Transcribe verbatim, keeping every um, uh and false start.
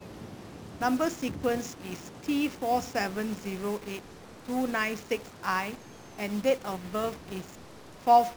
Number sequence is T four seven zero eight two nine six I and date of birth is fourth